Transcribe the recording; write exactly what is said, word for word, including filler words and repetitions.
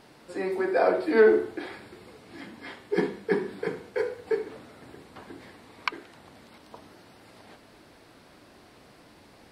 Sing without you.